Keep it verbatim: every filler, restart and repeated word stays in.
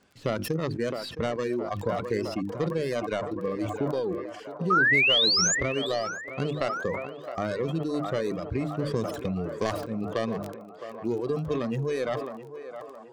sa čoraz viac správajú ako akési tvrdé jadrá futbalových klubov, kde už nezáleží na pravidlách ani faktoch, ale rozhodujúca je iba príslušnosť k tomu vlastnému klanu. Dôvodom podľa neho je rast